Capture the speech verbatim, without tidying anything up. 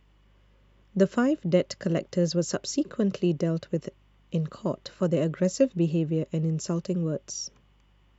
The five debt collectors were subsequently dealt with in court for their aggressive behaviour and insulting words